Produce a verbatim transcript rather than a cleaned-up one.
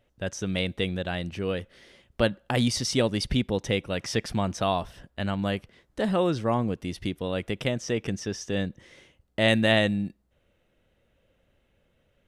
That's the main thing that I enjoy. But I used to see all these people take like six months off, and I'm like, the hell is wrong with these people? Like, they can't stay consistent. And then